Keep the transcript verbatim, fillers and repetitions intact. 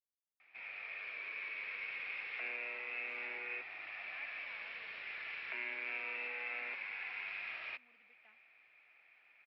ಮುರಿದ್ಬಿಟ್ಟ.